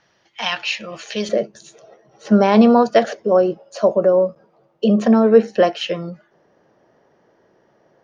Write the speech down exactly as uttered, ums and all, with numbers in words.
Actual physics. Some animals exploit total internal reflection.